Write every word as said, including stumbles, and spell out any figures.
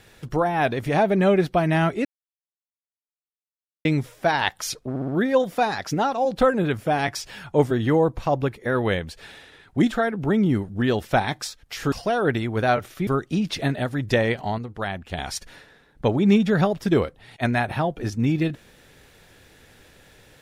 Brad, if you haven't noticed by now, it's facts, real facts, not alternative facts, over your public airwaves. We try to bring you real facts, true clarity without fear each and every day on the BradCast. But we need your help to do it, and that help is needed